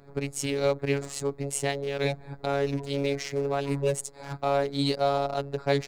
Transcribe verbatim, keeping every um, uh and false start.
Прийти прежде всего пенсионеры, люди, имеющие инвалидность и отдыхающие.